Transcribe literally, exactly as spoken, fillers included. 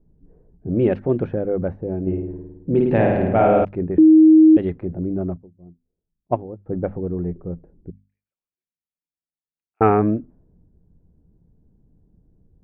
Miért fontos erről beszélni, mit tehetünk vállalatként és egyébként a mindennapokban ahhoz, hogy befogadó légkört. Um,